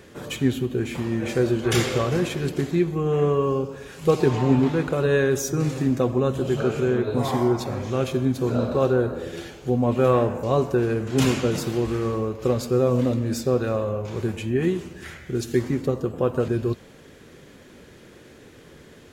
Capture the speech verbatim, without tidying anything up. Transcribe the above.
cinci sute șaizeci de hectare și respectiv toate bunurile care sunt intabulate de către Consiliul Județean. La ședința următoare vom avea alte bunuri care se vor transfera în administrarea regiei, respectiv toată partea de dotare.